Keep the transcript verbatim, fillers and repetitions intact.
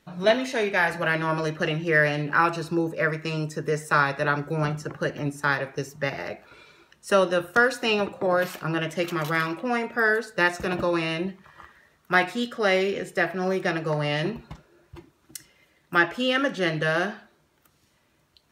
Let me show you guys what I normally put in here, and I'll just move everything to this side that I'm going to put inside of this bag. So the first thing, of course, I'm going to take my round coin purse. That's going to go in. My key clay is definitely going to go in. My P M agenda.